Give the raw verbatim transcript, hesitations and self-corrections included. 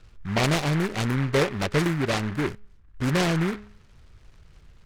மண அணி அணிந்த மகளிராங்கே பிண அணி